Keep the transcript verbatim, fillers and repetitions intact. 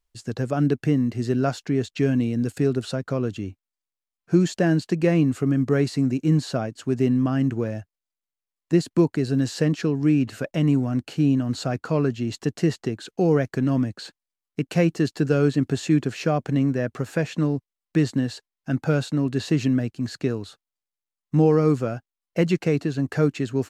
that have underpinned his illustrious journey in the field of psychology. Who stands to gain from embracing the insights within Mindware? This book is an essential read for anyone keen on psychology, statistics, or economics. It caters to those in pursuit of sharpening their professional, business, and personal decision-making skills. Moreover, educators and coaches will